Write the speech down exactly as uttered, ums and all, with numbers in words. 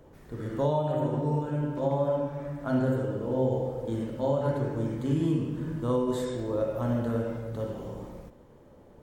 To be born of a woman born under the law in order to redeem those who were under the law.